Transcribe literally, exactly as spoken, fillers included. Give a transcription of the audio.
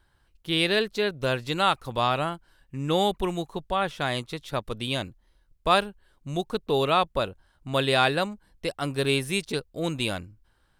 केरल च दर्जनां अखबारां नौ प्रमुख भाशाएं च छपदियां न, पर मुक्ख तौरा पर मलयालम ते अंग्रेज़ी च होंदियां न।